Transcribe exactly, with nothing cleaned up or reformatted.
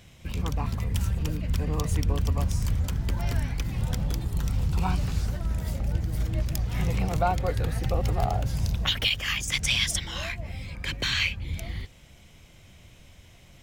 We're backwards. But it'll see both of us. Come on. Turn the camera backwards. It'll see both of us. Okay, guys. That's A S M R. Goodbye.